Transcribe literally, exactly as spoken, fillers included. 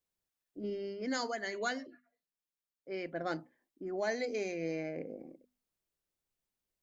Y no, bueno, igual, eh, perdón, igual eh,